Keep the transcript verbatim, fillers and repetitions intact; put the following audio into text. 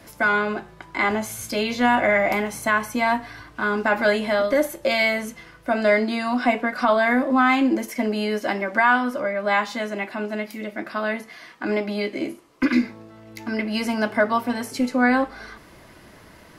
from Anastasia or Anastasia um, Beverly Hills. This is from their new Hypercolor line. This can be used on your brows or your lashes, and it comes in a few different colors. I'm going to be using I'm going to be using the purple for this tutorial.